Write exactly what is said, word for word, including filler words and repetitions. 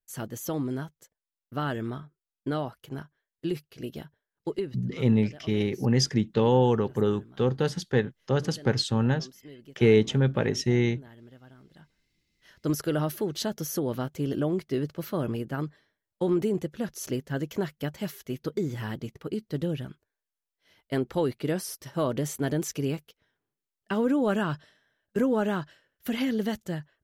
hade somnat, varma, nakna, lyckliga och en el que un escritor o productor, todas estas, per, todas estas personas que de hecho me parece... De skulle ha fortsatt att sova till långt ut på förmiddagen om det inte plötsligt hade knackat häftigt och ihärdigt på ytterdörren. En pojkröst hördes när den skrek: Aurora, Rora, för helvete,